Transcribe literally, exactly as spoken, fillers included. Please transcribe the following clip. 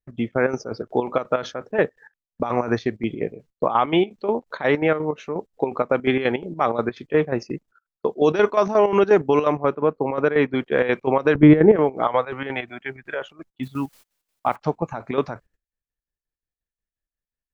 Difference আছে কলকাতার সাথে বাংলাদেশি বিরিয়ানি। তো আমি তো খাইনি অবশ্য কলকাতা বিরিয়ানি, বাংলাদেশিটাই খাইছি। তো ওদের কথা অনুযায়ী বললাম হয়তোবা তোমাদের এই দুইটা এ, তোমাদের বিরিয়ানি এবং আমাদের বিরিয়ানি এই দুইটার ভিতরে আসলে কিছু পার্থক্য থাকলেও থাকে।